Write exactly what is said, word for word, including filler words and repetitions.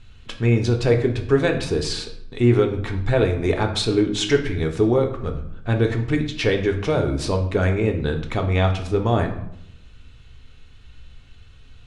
Means are taken to prevent this, even compelling the absolute stripping of the workmen and a complete change of clothes on going in and coming out of the mine.